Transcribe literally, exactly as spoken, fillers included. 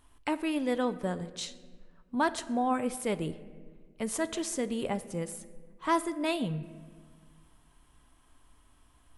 Every little village, much more a city, and such a city as this, has a name.